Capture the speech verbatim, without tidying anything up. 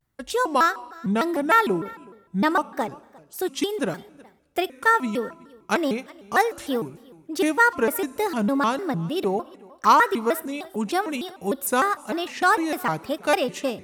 Choba, Nanganalu, Namakkal, Suchindra, Trikkavyur અને અલથિયુર જેવા પ્રસિદ્ધ હનુમાન મંદિરો આ દિવસની ઉજવણી ઉત્સાહ અને શૌર્ય સાથે કરે છે.